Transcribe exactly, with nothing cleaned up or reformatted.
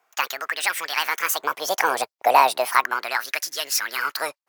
Putain, que beaucoup de gens font des rêves intrinsèquement plus étranges que l'âge de fragments de leur vie quotidienne sans lien entre eux.